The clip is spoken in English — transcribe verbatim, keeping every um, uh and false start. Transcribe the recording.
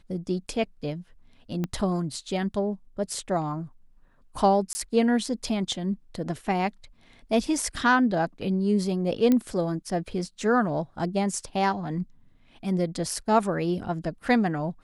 the detective, in tones gentle but strong, called Skinner's attention to the fact that his conduct in using the influence of his journal against Hallen and the discovery of the criminal